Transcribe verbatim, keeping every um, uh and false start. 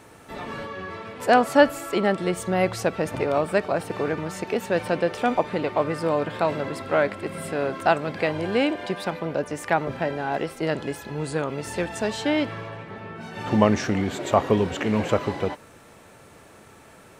წელსაც წინადლის მეექვსე ფესტივალზე კლასიკური მუსიკის ვეცადეთ, რომ ყოფილიყო ვიზუალური ხელოვნების პროექტიც წარმოდგენილი. ჯიბსონ ხუნდაძის გამოფენა არის წინადლის მუზეუმის სივრცეში. თუმანიშვილის სახელობის კინომსახიობთა